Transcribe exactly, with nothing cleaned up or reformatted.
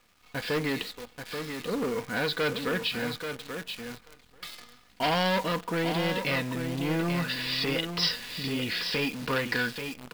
I figured. I figured. Ooh, Asgard's Ooh, Virtue. Asgard's Virtue. All upgraded All and upgraded new and fit. New the Fate Breaker